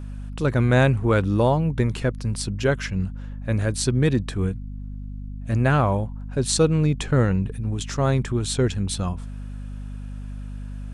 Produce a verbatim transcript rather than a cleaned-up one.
like a man who had long been kept in subjection and had submitted to it, and now had suddenly turned and was trying to assert himself.